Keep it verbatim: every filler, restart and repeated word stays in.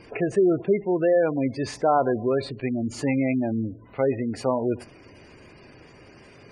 Because there were people there and we just started worshipping and singing and praising songs with